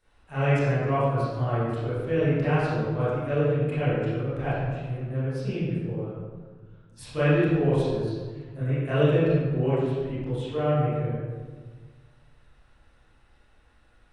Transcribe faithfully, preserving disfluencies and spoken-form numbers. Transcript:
Alexandrovna's eyes were fairly dazzled by the elegant carriage of a pattern she had never seen before. The splendid horses and the elegant and gorgeous people surrounding her.